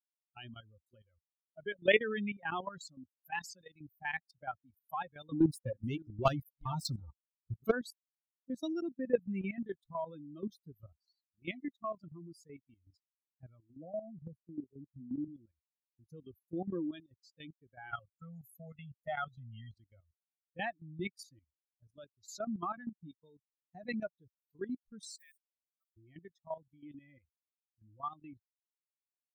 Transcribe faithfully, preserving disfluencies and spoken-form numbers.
I'm Ira Flato. A bit later in the hour, some fascinating facts about the five elements that make life possible. But first, there's a little bit of Neanderthal in most of us. Neanderthals and Homo sapiens had a long history of intermingling until the former went extinct about forty thousand years ago. That mixing has led to some modern people having up to three percent of Neanderthal D N A. And while these